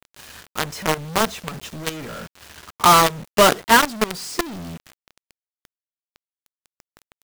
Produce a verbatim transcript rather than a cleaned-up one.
until much, much later. Um, but as we'll see,